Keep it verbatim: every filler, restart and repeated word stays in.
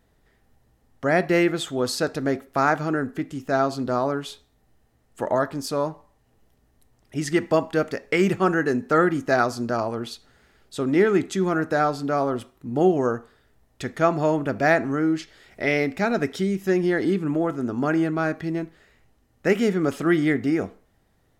Brad Davis was set to make five hundred fifty thousand dollars for Arkansas. He's get bumped up to eight hundred thirty thousand dollars, so nearly two hundred thousand dollars more to come home to Baton Rouge. And kind of the key thing here, even more than the money in my opinion, they gave him a three-year deal.